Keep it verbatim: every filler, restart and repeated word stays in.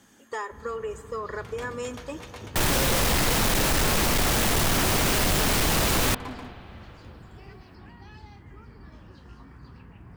Progresó rápidamente.